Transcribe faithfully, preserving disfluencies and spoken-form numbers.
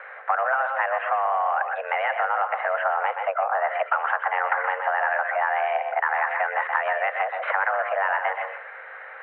Por un lado está el uso inmediato, ¿no? Lo que es el uso doméstico, es decir, vamos a tener un aumento de la velocidad de, de navegación de hasta diez veces, se va a reducir la latencia.